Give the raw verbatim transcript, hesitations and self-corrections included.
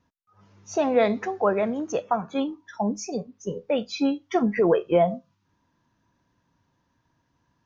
现任中国人民解放军重庆警备区政治委员。